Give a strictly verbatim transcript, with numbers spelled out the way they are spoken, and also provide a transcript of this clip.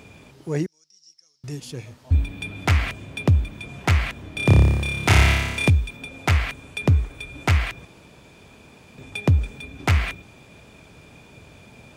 वही मोदी जी का उद्देश्य है।